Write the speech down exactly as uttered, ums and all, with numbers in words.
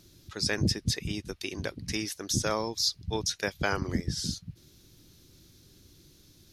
presented to either the inductees themselves or to their families.